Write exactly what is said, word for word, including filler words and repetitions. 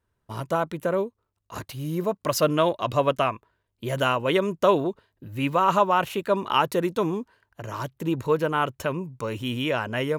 मातापितरौ अतीव प्रसन्नौ अभवतां यदा वयं तौ विवाहवार्षिकम् आचरितुं रात्रिभोजनार्थं बहिः अनयम्।